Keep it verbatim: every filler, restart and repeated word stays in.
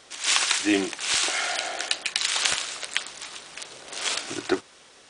dem mit der